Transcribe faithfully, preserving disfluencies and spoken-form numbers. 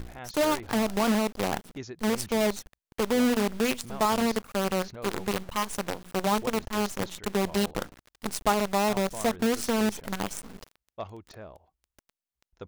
Still, I had one hope left. Is it dangerous? That when we would reach the bottom of the crater, it would be impossible for want of a passage to go deeper, in spite of all the Sapnucins in Iceland. A hotel. The